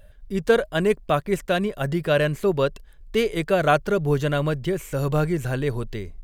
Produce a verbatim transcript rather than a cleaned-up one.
इतर अनेक पाकिस्तानी अधिकाऱ्यांसोबत ते एका रात्रभोजनामध्ये सहभागी झाले होते.